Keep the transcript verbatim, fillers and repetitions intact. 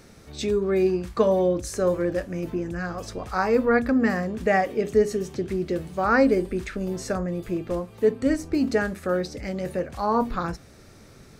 jewelry, gold, silver that may be in the house. Well, I recommend that if this is to be divided between so many people, that this be done first, and if at all possible,